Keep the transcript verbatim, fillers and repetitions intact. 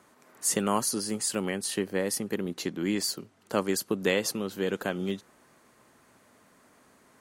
Se nossos instrumentos tivessem permitido isso, talvez pudéssemos ver o caminho de